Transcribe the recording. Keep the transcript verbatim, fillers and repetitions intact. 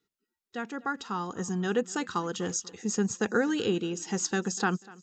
Doctor Bartal is a noted psychologist who since the early eighties has focused on